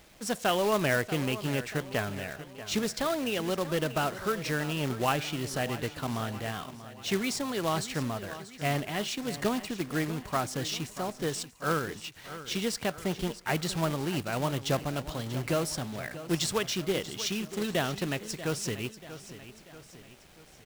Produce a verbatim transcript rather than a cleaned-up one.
was a fellow American making a trip down there. She was telling me a little bit about her journey and why she decided to come on down. She recently lost her mother, and as she was going through the grieving process, she felt this urge. She just kept thinking, I just want to leave. I want to jump on a plane and go somewhere, which is what she did. She flew down to Mexico City.